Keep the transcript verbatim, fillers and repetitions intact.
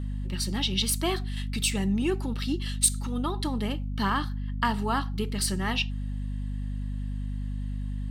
personnages et j'espère que tu as mieux compris ce qu'on entendait par avoir des personnages